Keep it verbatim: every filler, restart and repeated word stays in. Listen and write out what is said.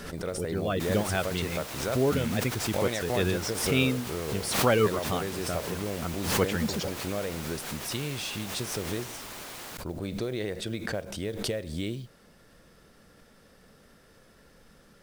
with your life. You don't have meaning. Boredom, I think as he puts it, it is pain, you know, spread over time. I'm butchering it. Locuitorii ai acelui cartier, chiar ei,